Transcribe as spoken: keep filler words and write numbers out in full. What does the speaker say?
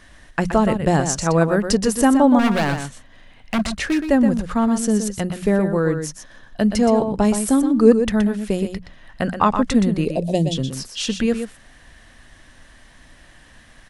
I thought it best, however, to dissemble my wrath, and to treat them with promises and fair words, until, by some good turn of fate, an opportunity of vengeance should be afforded.